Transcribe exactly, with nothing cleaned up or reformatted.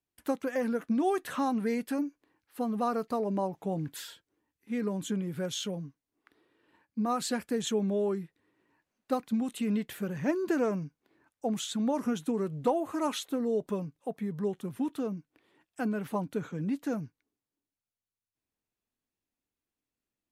dat we eigenlijk nooit gaan weten van waar het allemaal komt, heel ons universum. Maar, zegt hij zo mooi, dat moet je niet verhinderen om 's morgens door het dauwgras te lopen op je blote voeten en ervan te genieten.